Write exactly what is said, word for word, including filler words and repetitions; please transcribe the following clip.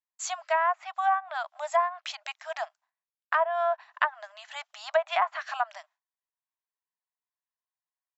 सिम गासैबो आंनो मोजां फिडबेक होदों आरो आं नोंनिफ्राय बेबायदि आसा खालामदों।